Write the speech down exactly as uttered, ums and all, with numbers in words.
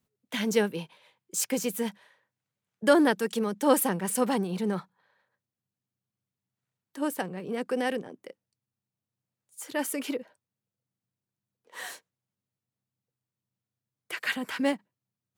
誕生日、祝日、どんな時も父さんがそばにいるの。父さんがいなくなるなんて辛すぎる。だからダメ。